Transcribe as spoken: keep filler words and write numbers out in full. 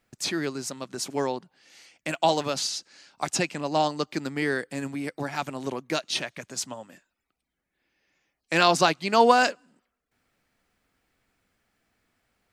materialism of this world. And all of us are taking a long look in the mirror, and we, we're having a little gut check at this moment. And I was like, you know what?